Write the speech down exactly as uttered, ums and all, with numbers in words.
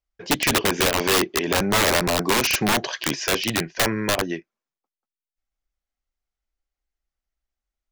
L'attitude réservée et l'anneau à la main gauche montrent qu'il s'agit d'une femme mariée.